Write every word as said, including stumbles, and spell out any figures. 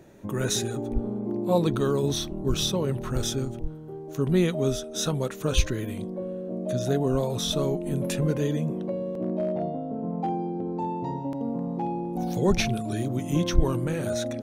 aggressive. All the girls were so impressive. For me, it was somewhat frustrating because they were all so intimidating. Fortunately, we each wore a mask.